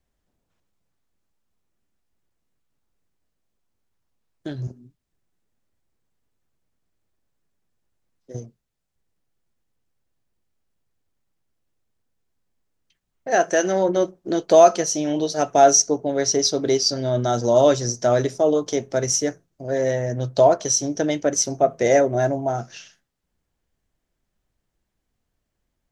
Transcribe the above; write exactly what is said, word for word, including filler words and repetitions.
Uhum. Sim. É, até no, no, no toque, assim, um dos rapazes que eu conversei sobre isso no- nas lojas e tal, ele falou que parecia, é, no toque, assim, também parecia um papel, não era uma...